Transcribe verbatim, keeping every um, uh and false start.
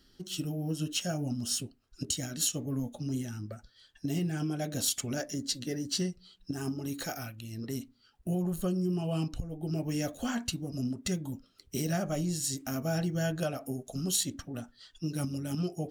ekirowoozo kya Wamusu nti alisobola okumuyamba naye n'amala gasitula ekigere kye n'amuleka agende. Oluvannyuma Wampologoma bwe yakwatibwa mu mutego era abayizi abaali baagala okumusitula nga mulamu